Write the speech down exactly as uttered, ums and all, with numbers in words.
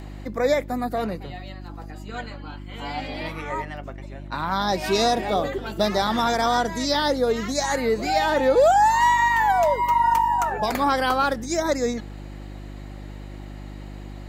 ¿Y proyectos no está bonito? Ya vienen las vacaciones, va. Ah, que ya vienen las vacaciones. Ah, es cierto. Donde vamos a grabar diario y diario y diario. ¡Uh! Vamos a grabar diario y